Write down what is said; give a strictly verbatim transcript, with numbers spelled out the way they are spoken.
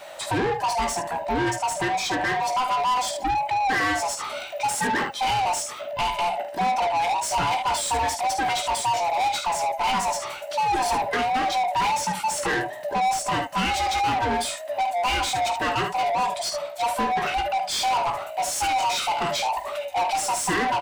Frutas dessa proposta são chamadas novamente proteasas, que são aquelas proteínas ou equações, principalmente equações genéticas impresas, que usam a inadimplência fiscal como estratégia de negócio e deixam de pagar tributos de forma repetida e sem justificativa. É o que se sabe